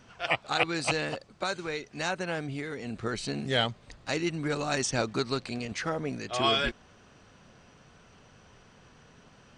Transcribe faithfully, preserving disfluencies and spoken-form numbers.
I was, uh, by the way, now that I'm here in person, yeah. I didn't realize how good-looking and charming the two uh, of you